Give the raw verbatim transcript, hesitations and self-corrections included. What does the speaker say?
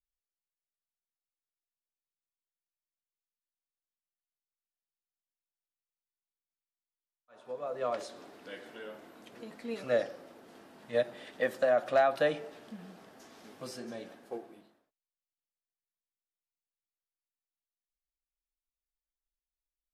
What about the eyes? They're clear. They're clear. Clear. Yeah. If they are cloudy, mm-hmm. what does it mean? Faulty.